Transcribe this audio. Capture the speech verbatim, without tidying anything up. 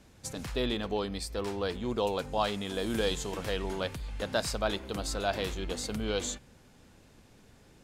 telinevoimistelulle, judolle, painille, yleisurheilulle ja tässä välittömässä läheisyydessä myös